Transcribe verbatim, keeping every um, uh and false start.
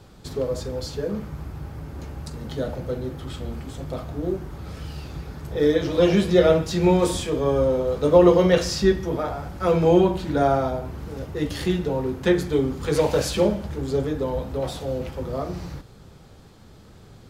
Une histoire assez ancienne et qui a accompagné tout son, tout son parcours. Et je voudrais juste dire un petit mot sur... Euh, d'abord le remercier pour un, un mot qu'il a écrit dans le texte de présentation que vous avez dans, dans son programme.